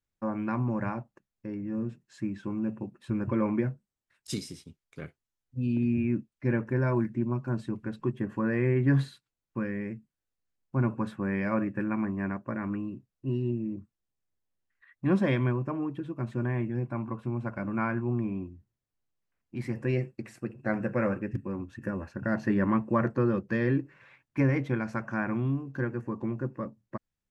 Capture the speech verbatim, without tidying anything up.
La banda Morat, ellos sí son de pop, son de Colombia. Sí, sí, sí, claro. Y creo que la última canción que escuché fue de ellos. Fue, bueno, pues fue ahorita en la mañana para mí. Y, y no sé, me gusta mucho su canción. Ellos están próximos a sacar un álbum y, y sí estoy ex- expectante para ver qué tipo de música va a sacar. Se llama Cuarto de Hotel, que de hecho la sacaron, creo que fue como que